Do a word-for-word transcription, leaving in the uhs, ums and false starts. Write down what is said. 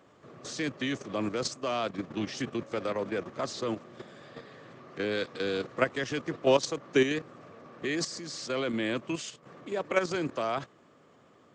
científico da universidade, do Instituto Federal de Educação, é, é, para que a gente possa ter esses elementos e apresentar